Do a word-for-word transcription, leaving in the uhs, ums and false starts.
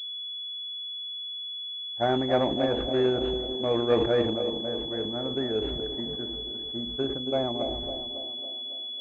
Timing, I don't mess with. Motor rotation, I don't mess with. None of this. Just keep this, just keep this and down.